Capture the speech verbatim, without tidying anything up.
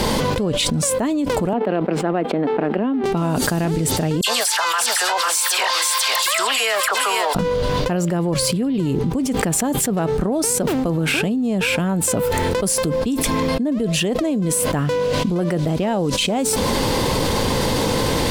точно станет куратор образовательных программ по кораблестроению Самарской области Юлия Копылова. Разговор с Юлией будет касаться вопросов повышения шансов поступить на бюджетные места благодаря участию